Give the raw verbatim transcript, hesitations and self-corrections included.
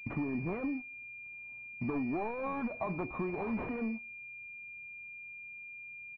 To him, the word of the creation